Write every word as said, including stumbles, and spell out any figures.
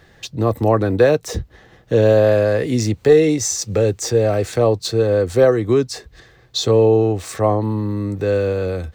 Not more than that. Uh, easy pace, but uh, I felt uh, very good. So from the